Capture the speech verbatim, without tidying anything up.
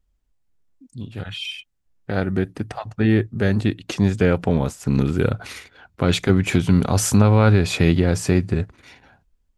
Ya ş- şerbetli tatlıyı bence ikiniz de yapamazsınız ya. Başka bir çözüm aslında var ya şey gelseydi.